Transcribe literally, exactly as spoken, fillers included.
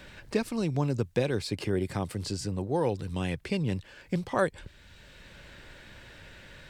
Definitely one of the better security conferences in the world, in my opinion, in part